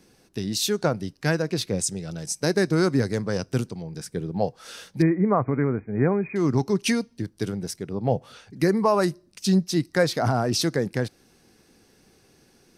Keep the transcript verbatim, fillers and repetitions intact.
でいっしゅうかんでいっかいだけしか休みがないです。だいたい土曜日は現場やってると思うんですけれども、で今それをですねよんしゅうろくきゅうって言ってるんですけれども、現場はいちにちいっかいしかあいっしゅうかんいっかいしか